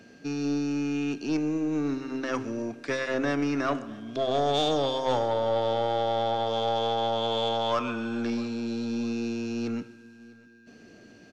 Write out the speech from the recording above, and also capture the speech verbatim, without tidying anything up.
إنه كان من الضالين